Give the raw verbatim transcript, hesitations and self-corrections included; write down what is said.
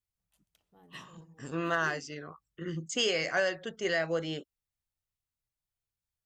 Ma insomma. Immagino. Sì, e, allora, tutti i lavori